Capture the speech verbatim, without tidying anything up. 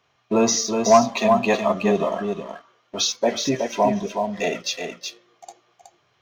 plus, plus one can one get a builder, perspective from the edge. edge.